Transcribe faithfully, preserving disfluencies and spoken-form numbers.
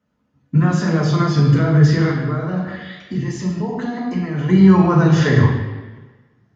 Nace en la zona central de Sierra Nevada y desemboca en el río Guadalfeo.